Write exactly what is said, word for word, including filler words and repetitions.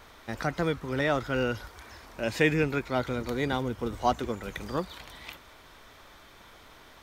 கட்டமைப்புகளை அவர்கள் செய்து கொண்டிருக்கிறார்கள் என்பதை நாம் இப்பொழுது பார்த்து கொண்டிருக்கின்றோம்.